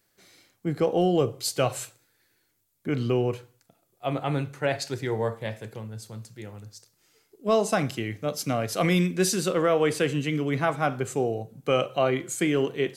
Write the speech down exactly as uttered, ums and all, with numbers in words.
We've got all the stuff. Good Lord. I'm I'm impressed with your work ethic on this one, to be honest. Well, thank you. That's nice. I mean, this is a railway station jingle we have had before, but I feel it